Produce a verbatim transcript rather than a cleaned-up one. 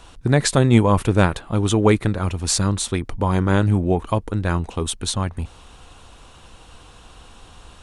The next I knew after that, I was awakened out of a sound sleep by a man who walked up and down close beside me.